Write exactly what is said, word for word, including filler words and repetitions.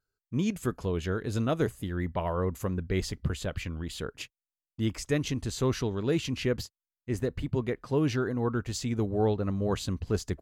Need for closure is another theory borrowed from the basic perception research. The extension to social relationships is that people get closure in order to see the world in a more simplistic